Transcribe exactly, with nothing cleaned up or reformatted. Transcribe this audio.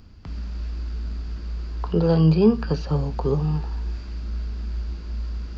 блондинка за углом.